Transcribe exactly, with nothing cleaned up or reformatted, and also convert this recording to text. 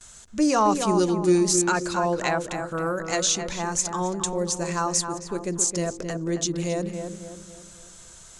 "Be off, you little goose," I called after her as she passed on towards the house with quickened step and rigid head.